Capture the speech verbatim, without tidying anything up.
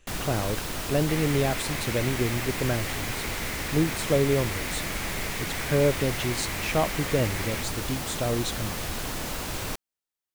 Cloud, blending in the absence of any wind with the mountains, moved slowly onwards, its curved edges sharply bent against the deep starry sky.